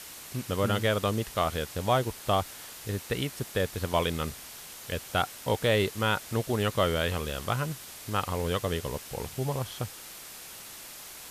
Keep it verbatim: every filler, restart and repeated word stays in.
Me voidaan mm. kertoa, mitkä asiat se vaikuttaa, ja sitten itse teette sen valinnan, että okei, mä nukun joka yö ihan liian vähän, mä haluan joka viikonloppu olla humalassa,